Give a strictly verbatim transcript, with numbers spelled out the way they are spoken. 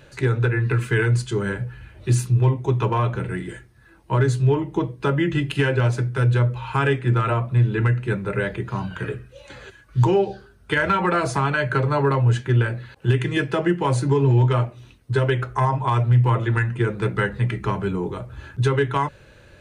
के अंदर इंटरफेरेंस जो है इस मुल्क को तबाह कर रही है, और इस मुल्क को तभी ठीक किया जा सकता है जब हर एक इदारा अपनी लिमिट के अंदर रह के काम करे। गो कहना बड़ा आसान है, करना बड़ा मुश्किल है, लेकिन ये तभी पॉसिबल होगा जब एक आम आदमी पार्लियामेंट के अंदर बैठने के काबिल होगा, जब एक आम